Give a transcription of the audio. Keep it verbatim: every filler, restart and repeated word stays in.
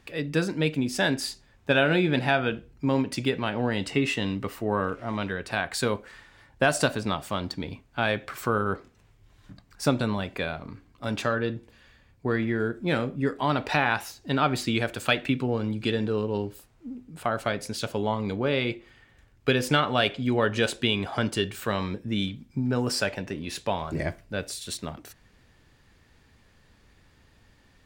It doesn't make any sense that I don't even have a moment to get my orientation before I'm under attack. So that stuff is not fun to me. I prefer something like um, Uncharted, where you're, you know, you're on a path, and obviously you have to fight people and you get into little firefights and stuff along the way, but it's not like you are just being hunted from the millisecond that you spawn. Yeah. That's just not